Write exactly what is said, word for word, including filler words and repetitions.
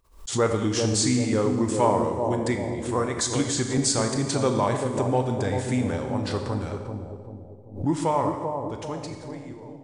Revolution C E O Rufaro Windingly for an exclusive insight into the life of the modern-day female entrepreneur. Rufaro, the twenty-three-year-old